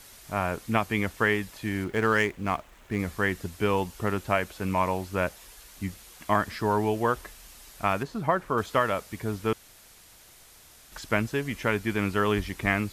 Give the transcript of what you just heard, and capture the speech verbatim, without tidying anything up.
uh, not being afraid to iterate, not being afraid to build prototypes and models that you aren't sure will work. Uh, this is hard for a startup because those are expensive. You try to do them as early as you can